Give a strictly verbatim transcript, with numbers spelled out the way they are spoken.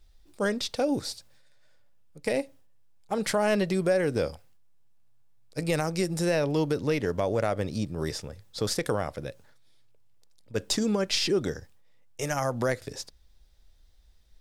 French toast. Okay? I'm trying to do better though. Again, I'll get into that a little bit later about what I've been eating recently. So stick around for that. But too much sugar in our breakfast.